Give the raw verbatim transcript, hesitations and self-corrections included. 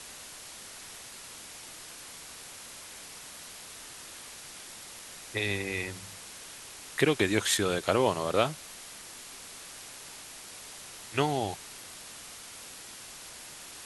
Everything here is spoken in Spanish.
Eh, Creo que dióxido de carbono, ¿verdad? No.